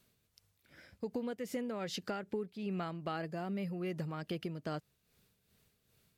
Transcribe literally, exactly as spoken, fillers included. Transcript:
हुकूमत सिंध और शिकारपुर की इमाम बारगाह में हुए धमाके के मुताबिक